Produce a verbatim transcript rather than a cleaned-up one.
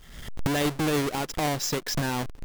Lay blue at R six now.